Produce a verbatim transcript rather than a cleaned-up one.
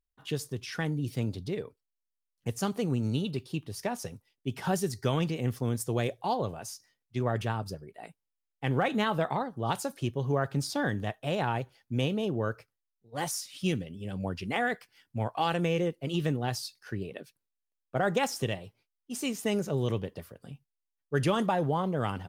just the trendy thing to do. It's something we need to keep discussing because it's going to influence the way all of us do our jobs every day. And right now, there are lots of people who are concerned that A I may make work less human, you know, more generic, more automated, and even less creative. But our guest today, he sees things a little bit differently. We're joined by Juan Naranjo,